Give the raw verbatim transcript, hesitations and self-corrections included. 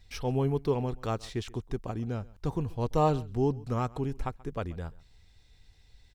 সময়মতো আমার কাজ শেষ করতে পারি না, তখন হতাশ বোধ না করে থাকতে পারি না।